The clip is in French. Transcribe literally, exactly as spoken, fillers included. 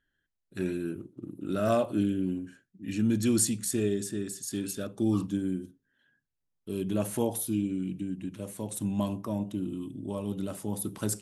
Euh, là, euh, je me dis aussi que c'est c'est c'est c'est à cause de euh, de la force euh, de, de de la force manquante euh, ou alors de la force presque